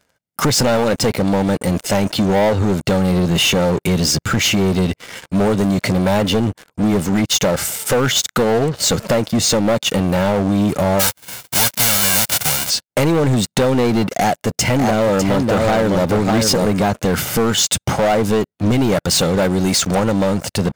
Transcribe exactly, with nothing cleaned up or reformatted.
Chris and I want to take a moment and thank you all who have donated to the show. It is appreciated more than you can imagine. We have reached our first goal, so thank you so much, and now we are... Anyone who's donated at the ten dollars a month or higher level recently got their first private mini episode. I release one a month to the